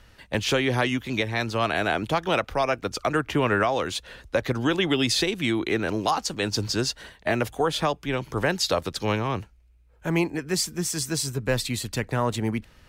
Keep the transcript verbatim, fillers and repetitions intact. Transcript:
and show you how you can get hands-on. And I'm talking about a product that's under two hundred dollars that could really, really save you in, in lots of instances and, of course, help, you know, prevent stuff that's going on. I mean, this this is this is the best use of technology. I mean, we